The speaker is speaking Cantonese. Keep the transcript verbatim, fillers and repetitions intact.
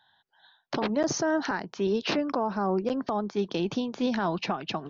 同一雙鞋子穿過後應放置幾天之後才重用